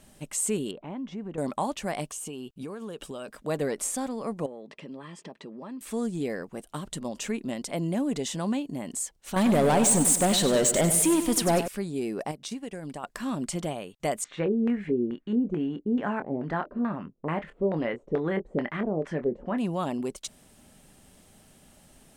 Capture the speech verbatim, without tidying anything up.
X C and Juvederm Ultra X C, your lip look, whether it's subtle or bold, can last up to one full year with optimal treatment and no additional maintenance. Find a licensed specialist and see if it's right for you at Juvederm dot com today. That's J U V E D E R M dot com. Add fullness to lips and adults over twenty-one with